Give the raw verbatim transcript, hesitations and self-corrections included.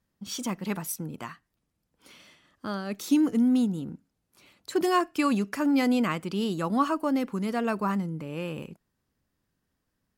시작을 해봤습니다. 어, 김은미님, 초등학교 육 학년인 아들이 영어 학원에 보내달라고 하는데